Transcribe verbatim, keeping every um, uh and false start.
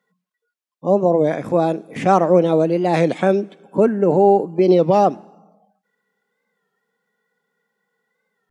انظروا يا إخوان، شرعنا ولله الحمد كله بنظام.